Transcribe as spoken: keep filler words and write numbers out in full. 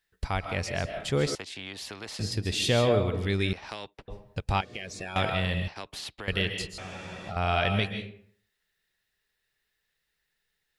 podcast app of choice that you use to listen to the show. It would really help the podcast out and help spread it uh, and make